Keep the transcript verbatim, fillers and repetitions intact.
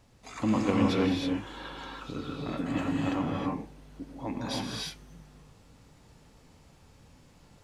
I'm not going to, because uh, you know, I don't want this